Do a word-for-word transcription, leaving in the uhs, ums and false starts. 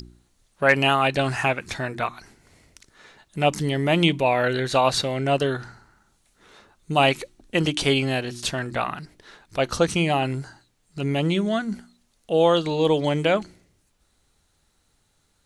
Right now I don't have it turned on. And up in your menu bar there's also another mic indicating that it's turned on. By clicking on the menu one or the little window,